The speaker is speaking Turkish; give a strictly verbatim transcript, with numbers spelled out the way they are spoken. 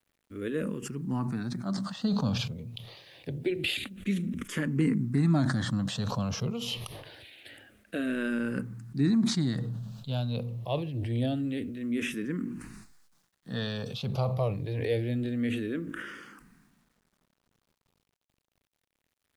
Böyle oturup muhabbet ederek artık şey konuştuk. Bir, bir, bir, bir, benim arkadaşımla bir şey konuşuyoruz. Ee, dedim ki yani abi dünyanın dedim yaşı dedim. Ee, şey pardon dedim evrenin dedim yaşı dedim.